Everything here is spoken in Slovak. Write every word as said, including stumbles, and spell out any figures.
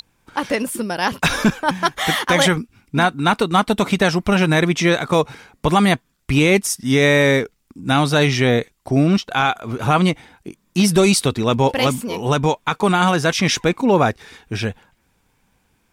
A ten smrad. Takže na, na, to, na toto chytáš úplne že nervy, čiže ako podľa mňa piec je naozaj že kumšt a hlavne ísť do istoty, lebo, lebo, lebo ako náhle začneš špekulovať, že